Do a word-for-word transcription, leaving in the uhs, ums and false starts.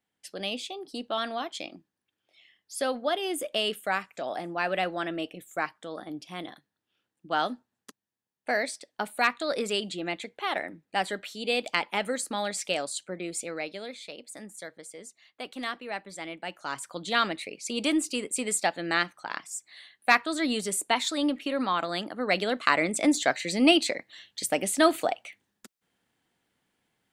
Explanation? Keep on watching. So what is a fractal, and why would I want to make a fractal antenna? Well, first, a fractal is a geometric pattern that's repeated at ever smaller scales to produce irregular shapes and surfaces that cannot be represented by classical geometry. So you didn't see this stuff in math class. Fractals are used especially in computer modeling of irregular patterns and structures in nature, just like a snowflake.